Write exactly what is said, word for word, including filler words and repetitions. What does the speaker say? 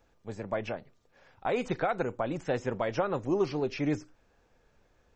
в Азербайджане. А эти кадры полиция Азербайджана выложила через